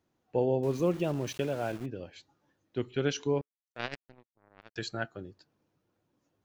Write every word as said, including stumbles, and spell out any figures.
بابا بزرگم مشکل قلبی داشت. دکترش گفت سعی کنید ناراحتش نکنید.